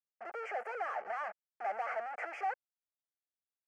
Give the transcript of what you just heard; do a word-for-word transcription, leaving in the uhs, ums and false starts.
地手在哪儿呢？难道还没出生？